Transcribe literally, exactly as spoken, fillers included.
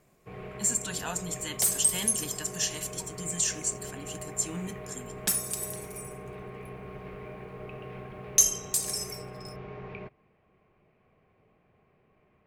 Es ist durchaus nicht selbstverständlich, dass Beschäftigte diese Schlüsselqualifikation mitbringen.